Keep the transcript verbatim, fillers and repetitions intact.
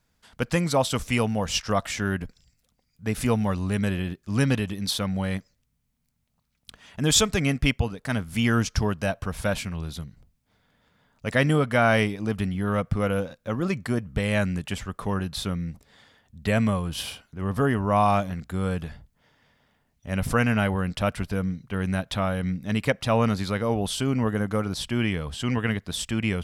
But things also feel more structured. They feel more limited, limited in some way. And there's something in people that kind of veers toward that professionalism. Like I knew a guy lived in Europe who had a, a really good band that just recorded some demos. They were very raw and good. And a friend and I were in touch with him during that time. And he kept telling us, he's like, oh, well, soon we're going to go to the studio. Soon we're going to get the studio